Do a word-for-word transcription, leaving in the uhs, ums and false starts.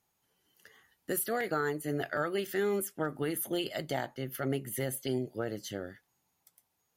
The storylines in the early films were loosely adapted from existing literature.